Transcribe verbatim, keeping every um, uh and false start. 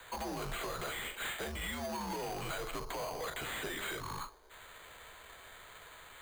Cool Infernus, and you alone have the power to save him.